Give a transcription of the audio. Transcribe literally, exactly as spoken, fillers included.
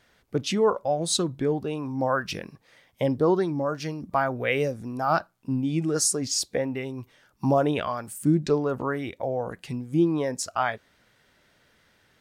but you are also building margin, and building margin by way of not needlessly spending money on food delivery or convenience items.